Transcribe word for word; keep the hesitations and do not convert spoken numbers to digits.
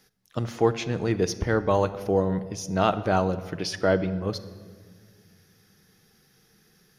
Unfortunately, this parabolic form is not valid for describing most